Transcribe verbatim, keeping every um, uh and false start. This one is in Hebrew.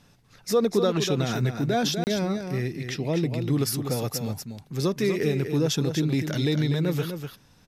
זו הנקודה הראשונה. הנקודה השנייה היא קשורה לגידול הסוכר עצמו. וזאת נקודה שנוטים להתעלם ממנה